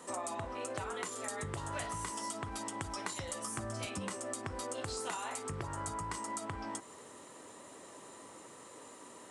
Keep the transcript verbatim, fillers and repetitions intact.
call a Donna Karan twist, which is taking each side